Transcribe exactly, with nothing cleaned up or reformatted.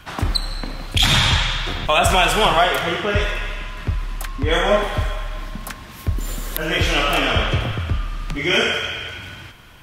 Oh, that's minus one, right? How you play it? You air ball? Let's make sure I'm not playing that way. You good?